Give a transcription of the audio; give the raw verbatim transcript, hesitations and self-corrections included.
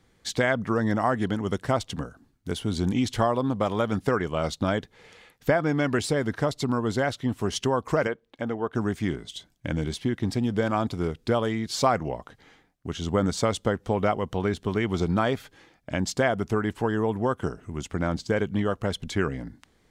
stabbed during an argument with a customer. This was in East Harlem about eleven thirty last night. Family members say the customer was asking for store credit and the worker refused. And the dispute continued then onto the deli sidewalk, which is when the suspect pulled out what police believe was a knife and stabbed the thirty-four-year-old worker, who was pronounced dead at New York Presbyterian.